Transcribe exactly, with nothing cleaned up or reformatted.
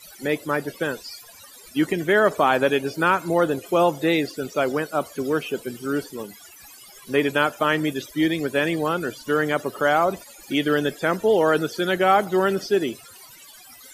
make my defense. You can verify that it is not more than twelve days since I went up to worship in Jerusalem. And they did not find me disputing with anyone or stirring up a crowd, either in the temple or in the synagogues or in the city.